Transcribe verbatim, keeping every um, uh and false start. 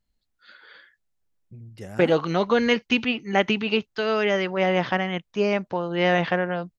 Ya. Pero no con el típi- la típica historia de voy a viajar en el tiempo, voy a viajar a-